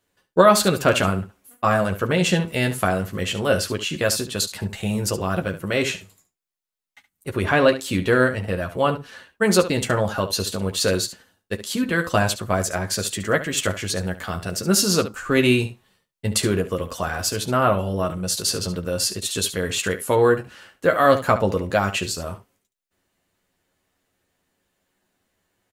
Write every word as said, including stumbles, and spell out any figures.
We're also going to touch on file information and file information list, which you guessed it just contains a lot of information. If we highlight Q D I R and hit F one, brings up the internal help system, which says the Q D I R class provides access to directory structures and their contents. And this is a pretty intuitive little class. There's not a whole lot of mysticism to this. It's just very straightforward. There are a couple little gotchas though.